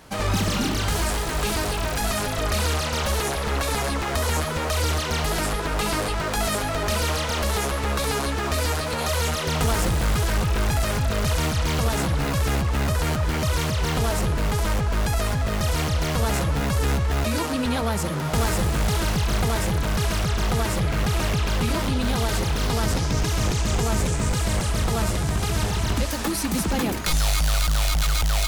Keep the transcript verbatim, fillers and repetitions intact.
Лазером, лазером, лазером, лазером. Ёбни меня лазером, лазером, лазером, лазером. Это гуси беспорядка.